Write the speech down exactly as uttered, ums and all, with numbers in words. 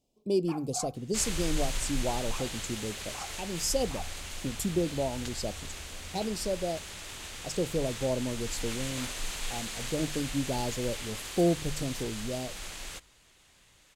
maybe even Gesicki. But this is a game where I can see Waddle taking two big plays. Having said that, you know, two big ball and receptions. Having said that, I still feel like Baltimore gets the win. Um, I don't think you guys are at your full potential yet.